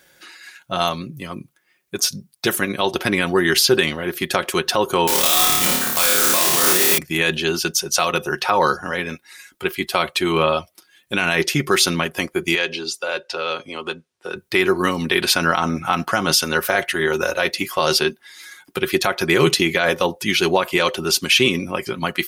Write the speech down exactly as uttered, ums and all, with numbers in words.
Um, you know, it's different all depending on where you're sitting, right? If you talk to a telco, um, you know, provider about where they think the edge is, it's it's out at their tower, right? And but if you talk to uh, and an I T person might think that the edge is that uh, you know the, the data room, data center on on premise in their factory or that I T closet. But if you talk to the O T guy, they'll usually walk you out to this machine. Like it might be